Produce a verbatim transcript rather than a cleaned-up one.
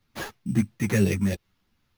Det, det gad jeg ikke mere.